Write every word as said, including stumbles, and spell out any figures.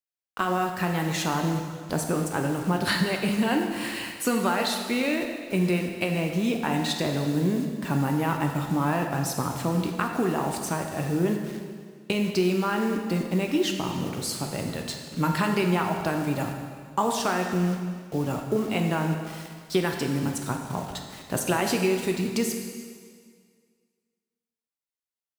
Aber kann ja nicht schaden, dass wir uns alle noch mal dran erinnern. Zum Beispiel in den Energieeinstellungen kann man ja einfach mal beim Smartphone die Akkulaufzeit erhöhen, indem man den Energiesparmodus verwendet. Man kann den ja auch dann wieder ausschalten oder umändern, je nachdem, wie man es gerade braucht. Das Gleiche gilt für die Dis